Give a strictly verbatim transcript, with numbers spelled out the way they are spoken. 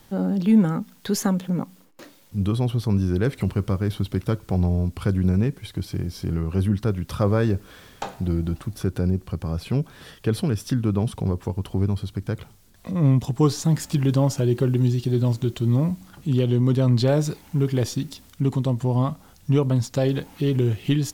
euh, l'humain, tout simplement. deux cent soixante-dix élèves qui ont préparé ce spectacle pendant près d'une année, puisque c'est, c'est le résultat du travail de, de toute cette année de préparation. Quels sont les styles de danse qu'on va pouvoir retrouver dans ce spectacle ? On propose cinq styles de danse à l'école de musique et de danse de Thonon. Il y a le modern jazz, le classique, le contemporain, l'urban style et le heels